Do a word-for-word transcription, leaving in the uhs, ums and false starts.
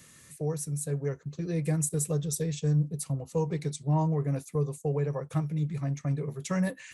force and said, we are completely against this legislation. It's homophobic, it's wrong. We're going to throw the full weight of our company behind trying to overturn it.